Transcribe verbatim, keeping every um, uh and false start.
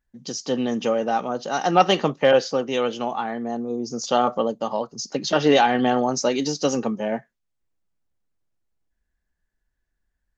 just didn't enjoy that much. And nothing compares to like the original Iron Man movies and stuff, or like the Hulk, like especially the Iron Man ones. Like it just doesn't compare.